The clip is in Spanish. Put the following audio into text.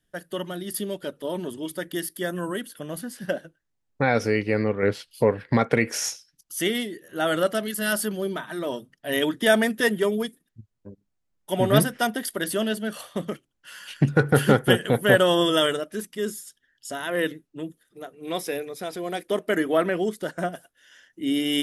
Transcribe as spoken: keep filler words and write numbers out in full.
actor malísimo que a todos nos gusta, que es Keanu Reeves, ¿conoces? Ah, sí, Keanu Reeves por Matrix. Sí, la verdad también se hace muy malo. Eh, últimamente en John Wick, como no hace Ujú. tanta expresión, es mejor. Pe- Pero la verdad es que es, sabe, no, no- no sé, no se hace buen actor, pero igual me gusta.